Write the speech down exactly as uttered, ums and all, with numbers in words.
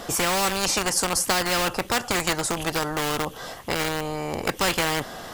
Se ho amici che sono stati da qualche parte io chiedo subito a loro, e, e poi chiaramente